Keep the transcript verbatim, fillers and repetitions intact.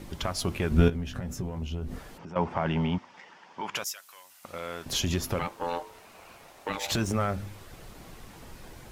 czasu, kiedy mieszkańcy Łomży zaufali mi. Wówczas jako trzydziestoletni mężczyzna